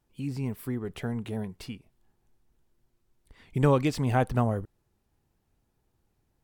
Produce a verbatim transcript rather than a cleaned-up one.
easy and free return guarantee. You know what gets me hyped about my